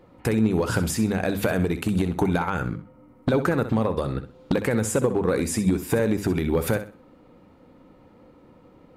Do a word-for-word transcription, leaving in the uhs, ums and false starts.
مئتين وخمسين ألف أمريكي كل عام. لو كانت مرضا لكان السبب الرئيسي الثالث للوفاة